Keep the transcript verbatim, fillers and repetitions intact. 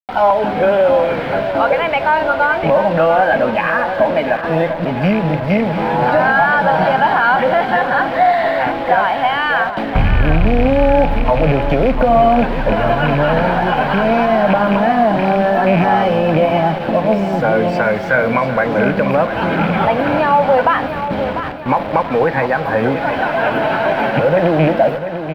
Ok. Ờ, cái này mẹ coi con con. Bữa con đưa là đồ giả, con này là đồ nhiêu, đồ nhiêu. À, đồ nhiêu đó hả? Rồi ha. Không có được chửi con. Nghe ba má anh hai ghe. Sờ sờ sờ mong bạn nữ trong lớp đánh nhau với bạn. Móc móc mũi thầy giám thị. Bữa nó vui dữ tận.